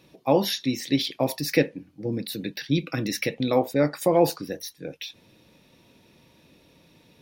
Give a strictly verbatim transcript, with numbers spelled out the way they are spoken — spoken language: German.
ausschließlich auf Disketten, womit zu Betrieb ein Diskettenlaufwerk vorausgesetzt wird.